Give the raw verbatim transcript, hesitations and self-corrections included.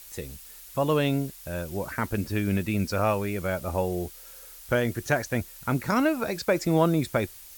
acting. Following uh, what happened to Nadine Zahawi about the whole paying for tax thing, I'm kind of expecting one newspaper